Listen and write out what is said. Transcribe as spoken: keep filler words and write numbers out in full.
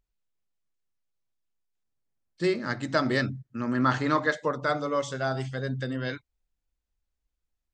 Sí, aquí también. No me imagino que exportándolo será diferente nivel.